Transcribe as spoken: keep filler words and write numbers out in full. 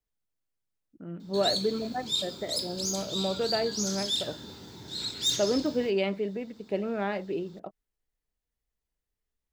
إمم، هو بالممارسة ت يعني الم الموضوع ده عايز ممارسة أكتر. طب أنتم في يعني في البيت بتتكلمي معاه بإيه؟